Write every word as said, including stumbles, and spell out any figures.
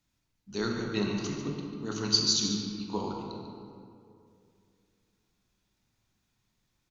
There have been frequent references to equality.